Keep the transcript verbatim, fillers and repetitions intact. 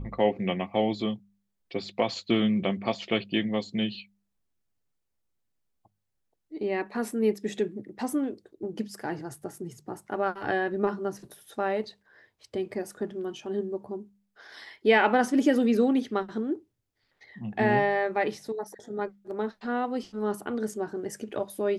kaufen, dann nach Hause, das basteln, dann passt vielleicht irgendwas nicht. Ja, passen jetzt bestimmt. Passen gibt's gar nicht, was das nichts passt. Aber äh, wir machen das zu zweit. Ich denke, das könnte man schon hinbekommen. Ja, aber das will ich ja sowieso nicht machen, Mhm. äh, weil ich sowas ja schon mal gemacht habe. Ich will was anderes machen. Es gibt auch solche